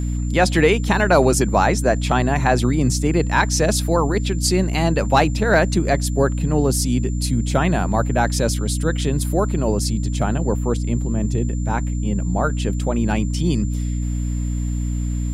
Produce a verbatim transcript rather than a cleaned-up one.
Yesterday, Canada was advised that China has reinstated access for Richardson and Viterra to export canola seed to China. Market access restrictions for canola seed to China were first implemented back in March of twenty nineteen.